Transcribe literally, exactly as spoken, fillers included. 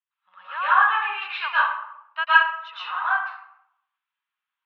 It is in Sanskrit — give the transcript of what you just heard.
मया निरीक्षितं तत् चमत्।